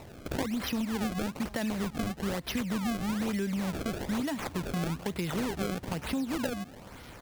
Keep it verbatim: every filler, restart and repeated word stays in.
Tradition du rugby sud-américain qui a tué début juillet le lion crocodile, spécimen protégé aux fractions Zebub.